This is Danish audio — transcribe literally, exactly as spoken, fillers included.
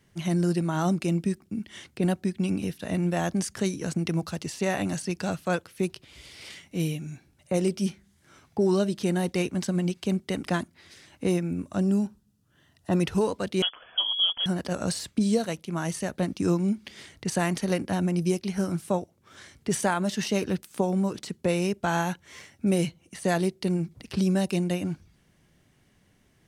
handlede det meget om genbygning, genopbygning efter anden verdenskrig og sådan demokratisering og sikre, at folk fik øh, alle de goder, vi kender i dag, men som man ikke kendte dengang. Øh, og nu er mit håb, og det er, at der også spirer rigtig meget, især blandt de unge designtalenter, at man i virkeligheden får det samme sociale formål tilbage, bare med særligt den klimaagendaen.